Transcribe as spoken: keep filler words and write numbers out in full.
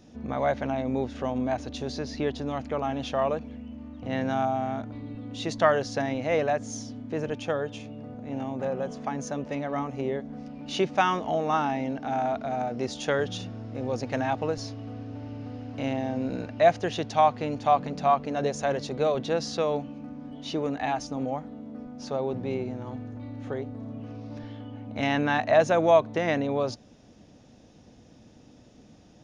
My wife and I moved from Massachusetts here to North Carolina in Charlotte, and uh, she started saying, hey, let's visit a church, you know, that let's find something around here. She found online uh, uh, this church. It was in Kannapolis, and after she talking, talking, talking, I decided to go just so she wouldn't ask no more, so I would be, you know, free. And uh, as I walked in, it was